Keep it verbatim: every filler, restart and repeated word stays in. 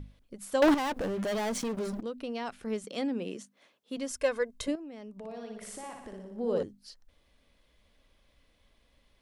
It so happened that as he was looking out for his enemies, he discovered two men boiling sap in the woods.